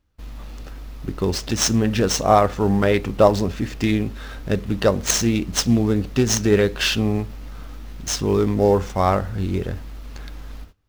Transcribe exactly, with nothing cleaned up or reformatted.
because these images are from May two thousand fifteen, and we can see it's moving this direction. It's really more far here.